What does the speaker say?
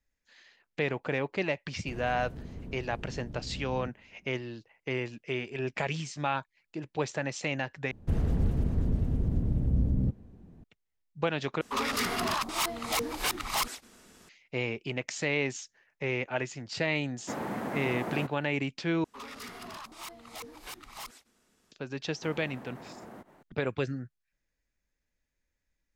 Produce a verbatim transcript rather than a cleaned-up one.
pero creo que la epicidad, eh, la presentación, el, el, eh, el carisma, que el puesta en escena de... Bueno, yo creo eh, In Excess, eh, Alice in Chains, eh, Blink ciento ochenta y dos, después de Chester Bennington, pero pues